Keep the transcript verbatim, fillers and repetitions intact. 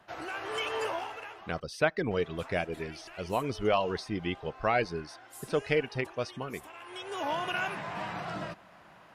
Now, the second way to look at it is, as long as we all receive equal prizes, it's okay to take less money.